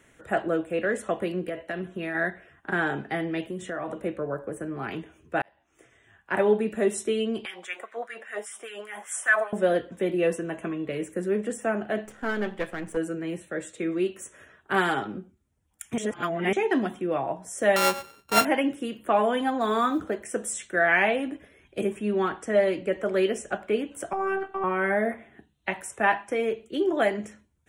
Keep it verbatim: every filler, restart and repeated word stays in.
pet locators, helping get them here um, and making sure all the paperwork was in line. But I will be posting, and Jacob will be posting several vi videos in the coming days, because we've just found a ton of differences in these first two weeks. Um, and I want to share them with you all. So go ahead and keep following along. Click subscribe if you want to get the latest updates on our expat to England.